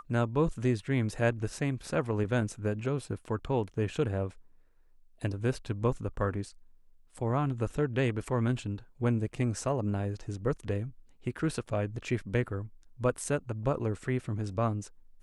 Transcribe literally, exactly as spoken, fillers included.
Now both these dreams had the same several events that Joseph foretold they should have, and this to both the parties. For on the third day before mentioned, when the king solemnized his birthday, he crucified the chief baker, but set the butler free from his bonds,